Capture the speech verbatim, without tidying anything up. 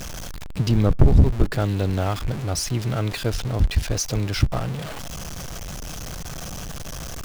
Die Mapuche begannen danach mit massiven Angriffen auf die Festung de España.